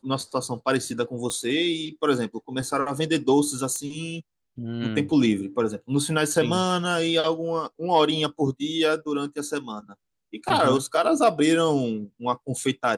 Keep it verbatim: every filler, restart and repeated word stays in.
numa situação parecida com você e, por exemplo, começaram a vender doces assim hum. no tempo livre, por exemplo, nos finais de semana Sim. e alguma uma horinha por dia durante a semana. E, cara, uhum. os caras abriram uma confeitaria